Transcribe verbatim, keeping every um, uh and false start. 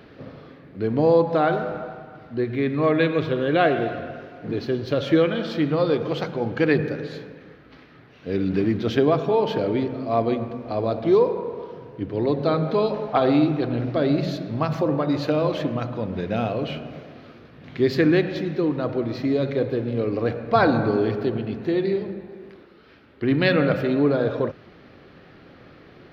De modo tal de que no hablemos en el aire de sensaciones, sino de cosas concretas. El delito se bajó, se abatió y por lo tanto hay en el país más formalizados y más condenados, que es el éxito de una policía que ha tenido el respaldo de este ministerio, primero en la figura de Jorge